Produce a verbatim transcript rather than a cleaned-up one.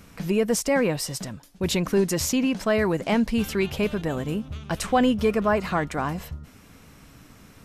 via the stereo system, which includes a C D player with M P three capability, a twenty gigabyte hard drive,